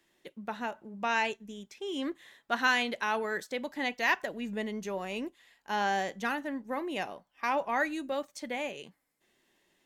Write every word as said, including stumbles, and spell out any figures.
by the team behind our Stable Connect app that we've been enjoying, uh, Jonathan, Romeo. How are you both today?